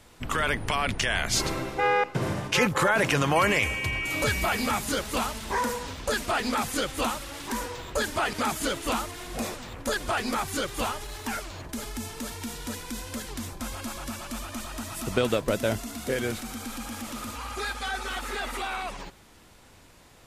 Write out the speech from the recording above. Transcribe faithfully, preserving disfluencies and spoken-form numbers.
Craddock Podcast. Kid Craddock in the morning. Quit biting my flip-flop. Quit biting my flip-flop. Quit biting my flip-flop. Quit biting my flip-flop. It's the build-up right there. It is.